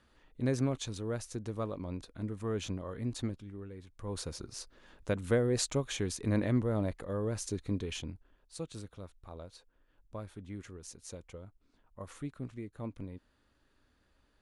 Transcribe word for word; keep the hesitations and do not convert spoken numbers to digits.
inasmuch as arrested development and reversion are intimately related processes, that various structures in an embryonic or arrested condition, such as a cleft palate, bifid uterus, et cetera, are frequently accompanied